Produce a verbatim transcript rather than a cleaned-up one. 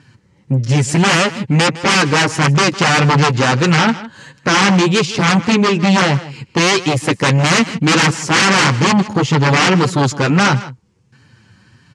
जिसले मैं भागा साढ़े चार बजे जागना तां मिगी शांति मिलती है ते इस कन्नै मेरा सारा दिन खुशगवार महसूस करना।